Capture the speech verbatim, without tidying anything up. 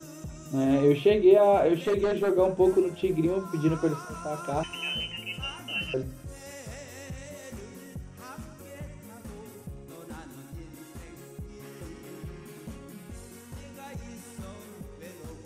É, eu, cheguei a, eu cheguei a jogar um pouco no Tigrinho, pedindo pra ele soltar a carta.